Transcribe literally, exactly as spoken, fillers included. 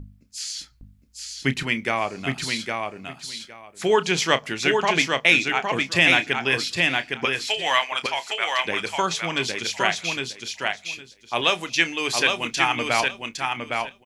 between God and us. Between God and us. Four disruptors. There are probably eight. There are probably ten I could list. Ten I could list. But four I want to talk about today. The first one is distraction. The first one is distraction. I love what Jim Lewis said one time about one time about